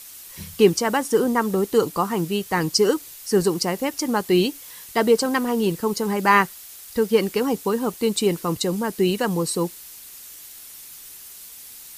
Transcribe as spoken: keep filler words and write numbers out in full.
Kiểm tra bắt giữ năm đối tượng có hành vi tàng trữ, sử dụng trái phép chất ma túy. Đặc biệt trong năm hai nghìn không trăm hai mươi ba, thực hiện kế hoạch phối hợp tuyên truyền phòng chống ma túy và một số